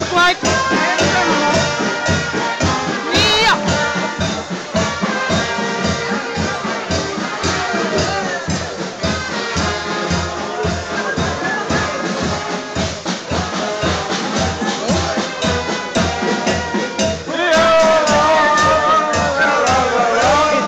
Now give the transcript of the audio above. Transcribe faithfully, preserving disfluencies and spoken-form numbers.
Like yeah.